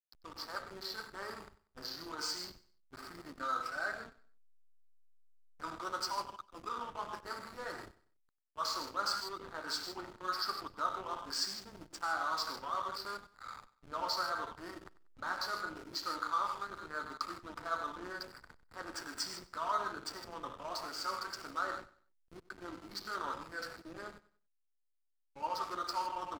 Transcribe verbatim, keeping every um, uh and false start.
championship game as U S C defeated Gonzaga. And I'm going to talk a little about the N B A. Russell Westbrook had his forty-first triple-double of the season. He tied Oscar Robertson. We also have a big matchup in the Eastern Conference. We have the Cleveland Cavaliers headed to the T D Garden to take on the Boston Celtics tonight, eight p m Eastern on E S P N. We're also going to talk about the